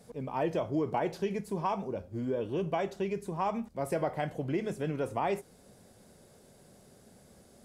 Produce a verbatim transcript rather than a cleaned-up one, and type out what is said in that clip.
im Alter hohe Beiträge zu haben oder höhere Beiträge zu haben, was ja aber kein Problem ist, wenn du das weißt.